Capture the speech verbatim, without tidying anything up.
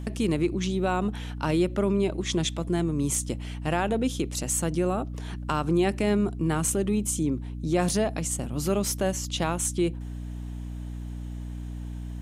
taky nevyužívám a je pro mě už na špatném místě. Ráda bych ji přesadila a v nějakém následujícím jaře, až se rozroste z části